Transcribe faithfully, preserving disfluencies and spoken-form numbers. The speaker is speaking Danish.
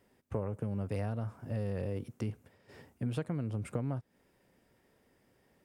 product owner være der øh, i det, jamen så kan man som Scrum Master